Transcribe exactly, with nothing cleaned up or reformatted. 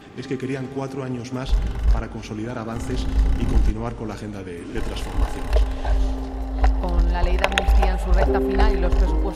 es que querían cuatro años más para consolidar avances y continuar con la agenda de, de transformaciones. Con la ley de amnistía en su recta final y los presupuestos